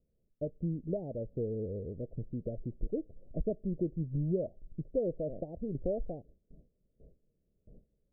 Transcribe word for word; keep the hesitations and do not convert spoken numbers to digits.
at de lærer deres, øh, hvad kan man sige, deres historik, og så bygger de videre, i stedet for at starte helt forfra.